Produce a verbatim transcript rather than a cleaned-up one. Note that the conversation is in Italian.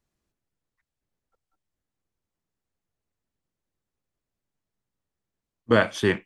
Beh, sì.